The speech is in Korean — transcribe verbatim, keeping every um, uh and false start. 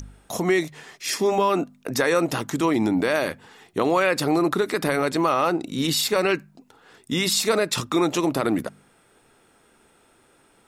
코믹 휴먼 자이언 다큐도 있는데 영화의 장르는 그렇게 다양하지만 이 시간을 이 시간의 접근은 조금 다릅니다.